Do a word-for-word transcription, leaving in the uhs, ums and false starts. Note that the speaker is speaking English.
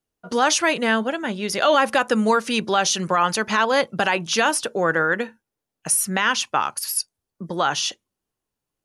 Blush right now, what am I using? Oh, I've got the Morphe blush and bronzer palette, but I just ordered a Smashbox blush